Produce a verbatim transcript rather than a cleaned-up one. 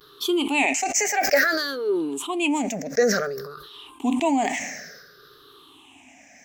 신입을 수치스럽게 하는 선임은 좀 못된 사람인 거야. 보통은